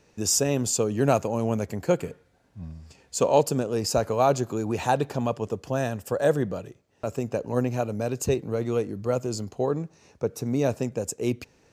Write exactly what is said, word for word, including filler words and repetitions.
the same, so you're not the only one that can cook it. Mm. So ultimately, psychologically, we had to come up with a plan for everybody. I think that learning how to meditate and regulate your breath is important, but to me, I think that's A P.